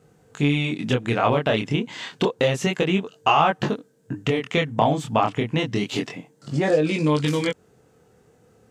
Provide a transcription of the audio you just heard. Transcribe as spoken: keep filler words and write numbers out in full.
की जब गिरावट आई थी तो ऐसे करीब आठ डेड कैट बाउंस मार्केट ने देखे थे। यह रैली नौ दिनों में